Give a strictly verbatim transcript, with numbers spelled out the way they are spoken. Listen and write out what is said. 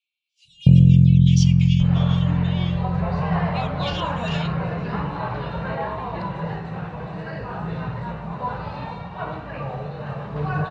ช่วงนี้มันเป็นวันหยุดราชการเนาะคุณแม่หยุดยาวด้วย